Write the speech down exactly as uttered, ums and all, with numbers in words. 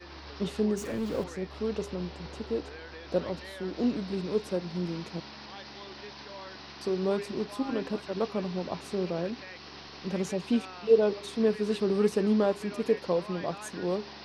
Ich finde es eigentlich auch sehr cool, dass man mit dem Ticket dann auch zu unüblichen Uhrzeiten hingehen kann. So um neunzehn Uhr zu und dann kannst du halt locker noch mal um achtzehn Uhr rein. Und dann ist halt viel, viel jeder viel mehr für sich, weil du würdest ja niemals ein Ticket kaufen um achtzehn Uhr.